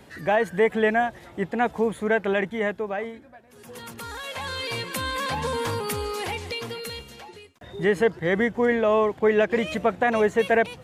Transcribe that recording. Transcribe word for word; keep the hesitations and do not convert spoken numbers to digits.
guys देख लेना, इतना खूबसूरत लड़की है तो भाई जैसे फेविक्विक और कोई लकड़ी चिपकता है ना, वैसे तरह